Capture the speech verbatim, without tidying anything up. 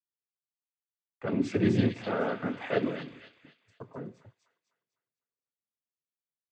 كان فريزي فكانت حلوة يعني.